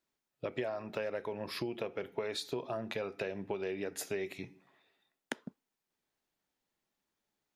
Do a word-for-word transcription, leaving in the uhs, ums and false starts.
La pianta era conosciuta per questo anche al tempo degli Aztechi.